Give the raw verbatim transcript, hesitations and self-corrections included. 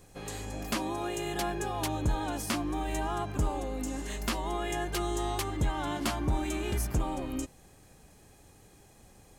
Твої рамена, сон моя броня, твоя долоня на моїй скроні.